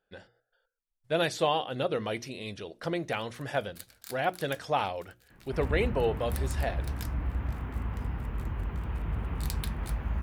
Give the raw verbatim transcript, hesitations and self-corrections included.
Then I saw another mighty angel coming down from heaven, wrapped in a cloud, with a rainbow above his head.